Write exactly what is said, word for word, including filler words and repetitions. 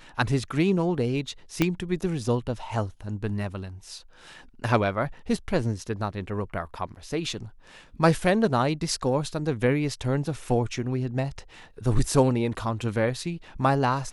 and his green old age seemed to be the result of health and benevolence. However, his presence did not interrupt our conversation. My friend and I discoursed on the various turns of fortune we had met, though it's only in controversy, my last